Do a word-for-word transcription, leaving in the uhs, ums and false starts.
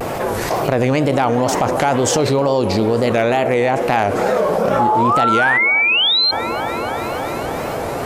praticamente dà uno spaccato sociologico della realtà italiana.